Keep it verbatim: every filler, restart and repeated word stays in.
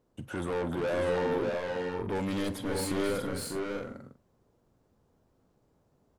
Sürpriz oldu ya. ya. Domine etmesi.